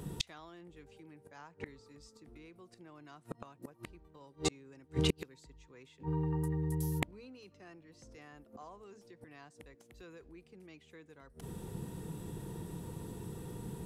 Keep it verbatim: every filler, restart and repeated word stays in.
challenge of human factors is to be able to know enough about what people do in a particular situation. We need to understand all those different aspects so that we can make sure that our